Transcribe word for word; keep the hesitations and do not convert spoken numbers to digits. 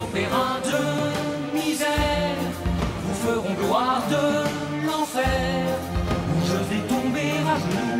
Pèlerins de misère vous feront gloire de l'enfer, où je vais tomber à genoux.